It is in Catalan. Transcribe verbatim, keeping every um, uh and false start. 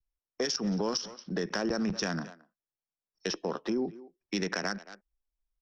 És un gos de talla mitjana, esportiu i de caràcter.